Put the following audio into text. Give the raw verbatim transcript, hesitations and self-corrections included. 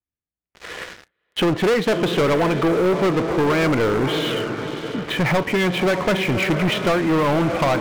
So in today's episode, I want to go over the parameters to help you answer that question. Should you start your own podcast?